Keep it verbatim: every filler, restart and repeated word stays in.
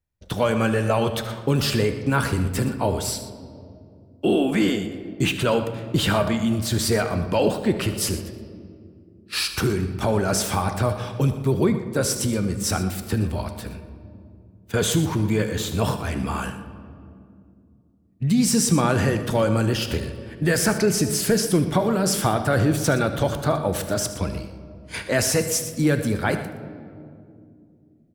Träumerle laut und schlägt nach hinten aus. Oh weh, ich glaub, ich habe ihn zu sehr am Bauch gekitzelt, stöhnt Paulas Vater und beruhigt das Tier mit sanften Worten. Versuchen wir es noch einmal. Dieses Mal hält Träumerle still. Der Sattel sitzt fest und Paulas Vater hilft seiner Tochter auf das Pony. Er setzt ihr die Reit...